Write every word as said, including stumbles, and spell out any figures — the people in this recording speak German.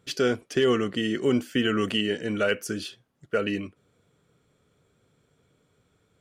Theologie und Philologie in Leipzig, Berlin.